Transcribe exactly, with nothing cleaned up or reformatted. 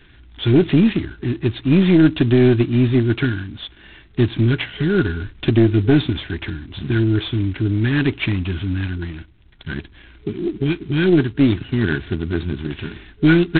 So it's easier. It's easier to do the easy returns. It's much harder to do the business returns. There were some dramatic changes in that arena. Right. Why would it be harder for the business return? Well,